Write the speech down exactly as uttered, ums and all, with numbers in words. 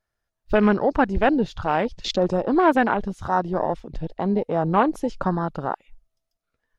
Wenn mein Opa die Wände streicht, stellt er immer sein altes Radio auf und hört N D R neunzig Komma drei.